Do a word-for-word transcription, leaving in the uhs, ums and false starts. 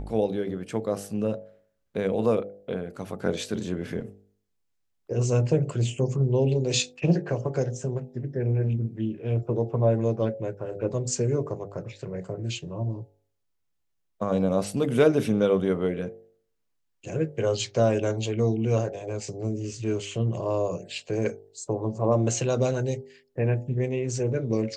kovalıyor gibi. Çok aslında e, o da e, kafa karıştırıcı bir film. Ya zaten Christopher Nolan eşittir kafa karıştırmak gibi denilebilir bir e, Oppenheimer'la Dark Knight. Yani adam seviyor kafa karıştırmayı kardeşim ama. Aynen, aslında güzel de filmler oluyor böyle. Ya evet birazcık daha eğlenceli oluyor hani en azından izliyorsun. Aa işte sonu falan. Mesela ben hani Tenet filmini izledim böyle